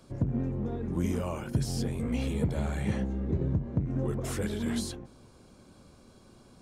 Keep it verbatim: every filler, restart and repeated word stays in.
We are the same, he and I. We're predators.